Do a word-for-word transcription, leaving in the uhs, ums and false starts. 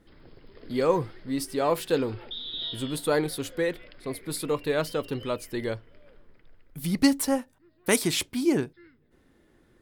Yo, wie ist die Aufstellung? Wieso bist du eigentlich so spät? Sonst bist du doch der Erste auf dem Platz, Digga. Wie bitte? Welches Spiel?